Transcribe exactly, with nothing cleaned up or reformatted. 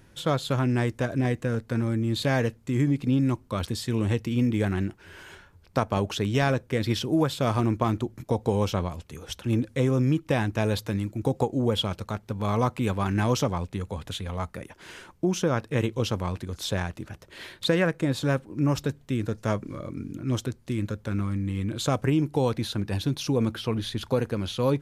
Saassahan näitä, näitä että noin, niin säädettiin hyvinkin innokkaasti silloin heti Indianan tapauksen jälkeen. Siis U S Ahan on pantu koko osavaltioista, niin ei ole mitään tällaista niin kuin koko U S A:ta kattavaa lakia, vaan nämä osavaltiokohtaisia lakeja. Useat eri osavaltiot säätivät. Sen jälkeen sillä nostettiin, tota, nostettiin tota noin niin Supreme Courtissa, mitä se nyt suomeksi olisi siis korkeimmassa oikeudessa,